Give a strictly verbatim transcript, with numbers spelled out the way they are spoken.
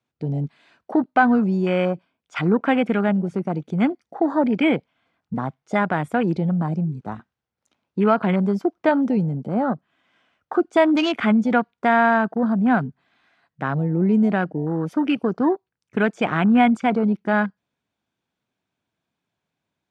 또는 콧방울 위에 잘록하게 들어간 곳을 가리키는 코허리를 낮잡아서 이르는 말입니다. 이와 관련된 속담도 있는데요. 콧잔등이 간지럽다고 하면 남을 놀리느라고 속이고도 그렇지 아니한 차려니까